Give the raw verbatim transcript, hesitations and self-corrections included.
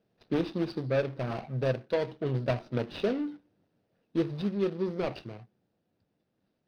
W pieśni Schuberta Der Tod und das Mädchen jest dziwnie dwuznaczna.